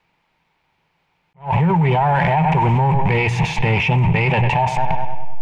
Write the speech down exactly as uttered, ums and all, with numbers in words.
Well, here we are at the remote base station, beta test.